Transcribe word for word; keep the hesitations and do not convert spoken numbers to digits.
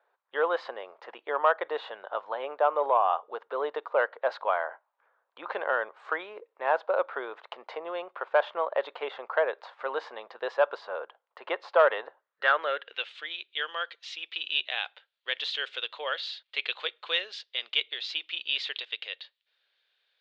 You're listening to the Earmark edition of Laying Down the Law with Billy DeClercq, Esquire. You can earn free NASBA-approved continuing professional education credits for listening to this episode. To get started, download the free Earmark C P E app, register for the course, take a quick quiz, and get your C P E certificate.